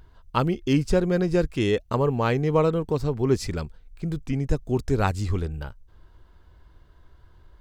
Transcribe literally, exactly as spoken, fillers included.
আমি এইচআর ম্যানেজারকে আমার মাইনে বাড়ানোর কথা বলেছিলাম কিন্তু তিনি তা করতে রাজি হলেন না।